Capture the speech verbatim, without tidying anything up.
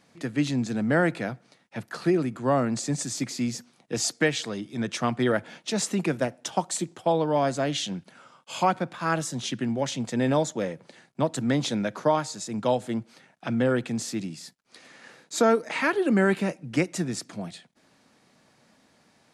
Divisions in America have clearly grown since the sixties, especially in the Trump era. Just think of that toxic polarisation, hyper-partisanship in Washington and elsewhere, not to mention the crisis engulfing American cities. So how did America get to this point?